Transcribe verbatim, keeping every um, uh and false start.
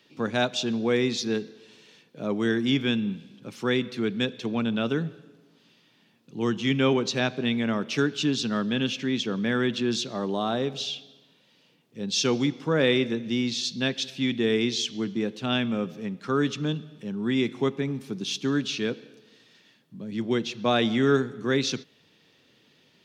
perhaps in ways that uh, we're even afraid to admit to one another. Lord, you know what's happening in our churches, in our ministries, our marriages, our lives. And so we pray that these next few days would be a time of encouragement and re-equipping for the stewardship, which by your grace